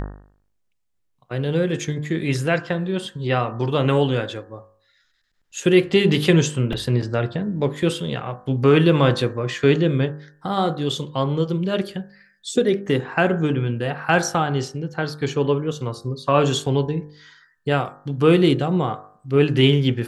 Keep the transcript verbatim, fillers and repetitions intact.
Aynen öyle, çünkü izlerken diyorsun ki, ya burada ne oluyor acaba? Sürekli diken üstündesin izlerken. Bakıyorsun, ya bu böyle mi acaba? Şöyle mi? Ha diyorsun, anladım derken sürekli her bölümünde, her sahnesinde ters köşe olabiliyorsun aslında. Sadece sonu değil. Ya bu böyleydi ama böyle değil gibi